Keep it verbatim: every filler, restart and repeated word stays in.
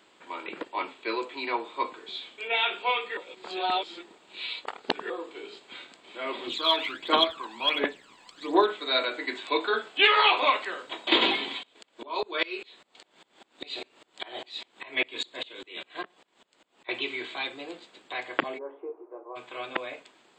money on Filipino hookers. Not hookers. Therapist. Now, besides your count for money. The word for that, I think it's hooker. You're a hooker! Well, wait. Listen, Alex, I make you a special deal, huh? I give you five minutes to pack up all your shit and run thrown away.